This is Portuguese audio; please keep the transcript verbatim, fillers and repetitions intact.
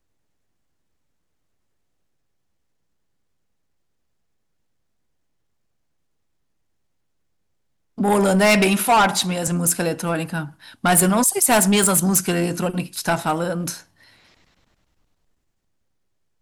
Molana é bem forte mesmo, música eletrônica. Mas eu não sei se é as mesmas músicas eletrônicas que tu tá falando.